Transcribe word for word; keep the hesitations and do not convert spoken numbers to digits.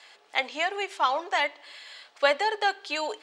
And here we found that whether the Q